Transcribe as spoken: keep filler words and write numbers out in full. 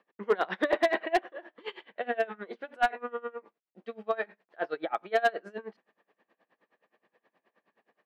Ja. ähm, ich würde sagen, du wolltest, also ja, wir sind